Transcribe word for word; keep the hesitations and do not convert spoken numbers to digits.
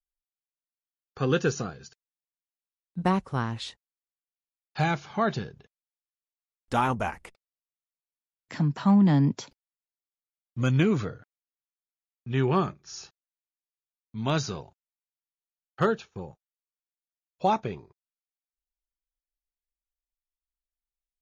politicized, backlash, half-hearted, dial back, component, maneuver, nuance, muzzle, hurtful, whopping.